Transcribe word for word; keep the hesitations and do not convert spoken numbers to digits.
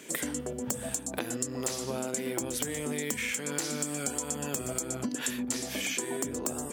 and nobody was really sure if she loved